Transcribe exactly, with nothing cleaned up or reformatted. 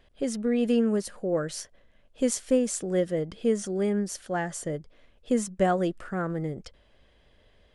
His breathing was hoarse, his face livid, his limbs flaccid, his belly prominent.